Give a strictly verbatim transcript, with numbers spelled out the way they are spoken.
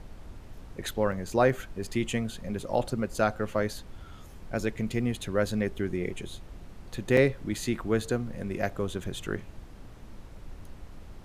exploring his life, his teachings, and his ultimate sacrifice as it continues to resonate through the ages. Today, we seek wisdom in the echoes of history.